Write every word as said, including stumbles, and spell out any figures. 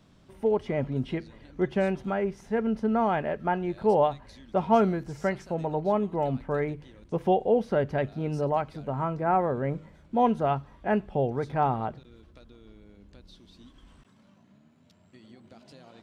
four Championship returns May seven to nine at Magny-Cours, the home of the French Formula One Grand Prix, before also taking in the likes of the Hungaroring, Monza and Paul Ricard.